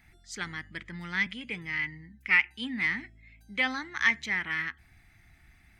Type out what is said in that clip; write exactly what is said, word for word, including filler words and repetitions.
Selamat bertemu lagi dengan Kak Ina dalam acara